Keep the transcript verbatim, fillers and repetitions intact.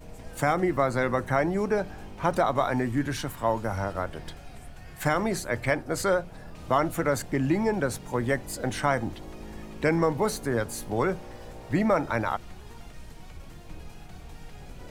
Fermi war selber kein Jude, hatte aber eine jüdische Frau geheiratet. Fermis Erkenntnisse waren für das Gelingen des Projekts entscheidend. Denn man wusste jetzt wohl, wie man eine